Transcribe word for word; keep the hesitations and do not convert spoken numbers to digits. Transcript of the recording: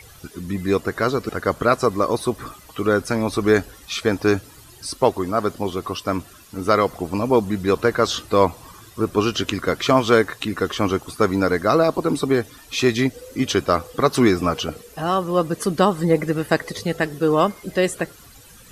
bibliotekarza to taka praca dla osób, które cenią sobie święty spokój, nawet może kosztem zarobków, no bo bibliotekarz to wypożyczy kilka książek, kilka książek ustawi na regale, a potem sobie siedzi i czyta. Pracuje znaczy. O, byłoby cudownie, gdyby faktycznie tak było. I to jest tak